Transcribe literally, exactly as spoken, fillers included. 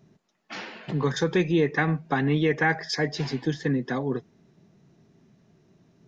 Gozotegietan panelletak saltzen zituzten eta urdailak ere.